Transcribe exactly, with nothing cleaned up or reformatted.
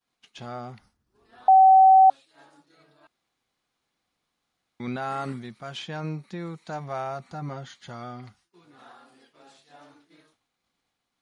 cha Unan vipashyanti utava tamascha